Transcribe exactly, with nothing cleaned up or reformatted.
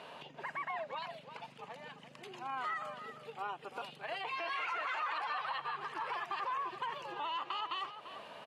Ah, tetap.